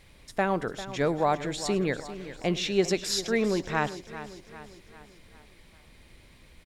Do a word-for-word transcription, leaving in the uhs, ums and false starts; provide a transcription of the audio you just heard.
founders, Joe Rogers Senior, and she is extremely passionate